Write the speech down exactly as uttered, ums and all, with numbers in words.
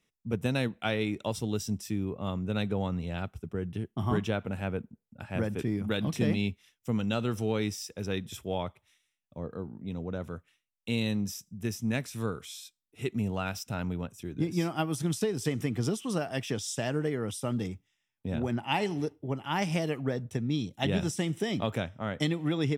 but then I, I also listen to, um, then I go on the app, the Bridge, uh-huh. Bridge app, and I have it, I have read it to you. read okay. to me from another voice as I just walk or, or, you know, whatever. And this next verse hit me last time we went through this. You know, I was going to say the same thing because this was a, actually a Saturday or a Sunday yeah. when I, when I had it read to me. I yeah. did the same thing. Okay. All right. And it really hit